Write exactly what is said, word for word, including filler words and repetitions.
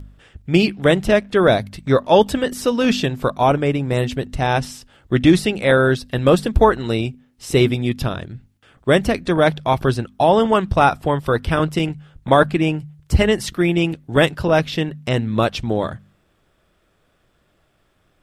Meet Rentec Direct, your ultimate solution for automating management tasks, reducing errors, and most importantly, saving you time. Rentec Direct offers an all-in-one platform for accounting, marketing, tenant screening, rent collection, and much more.